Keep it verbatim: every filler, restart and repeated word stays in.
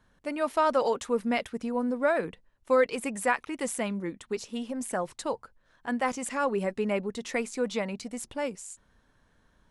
Then your father ought to have met with you on the road, for it is exactly the same route which he himself took, and that is how we have been able to trace your journey to this place."